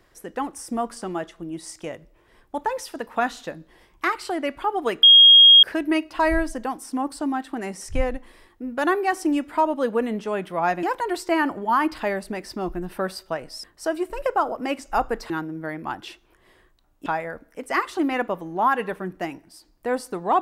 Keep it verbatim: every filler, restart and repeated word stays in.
that don't smoke so much when you skid? Well, thanks for the question. Actually, they probably could make tires that don't smoke so much when they skid, but I'm guessing you probably wouldn't enjoy driving. You have to understand why tires make smoke in the first place. So if you think about what makes up a tire on them very much, tire, it's actually made up of a lot of different things. There's the rubber.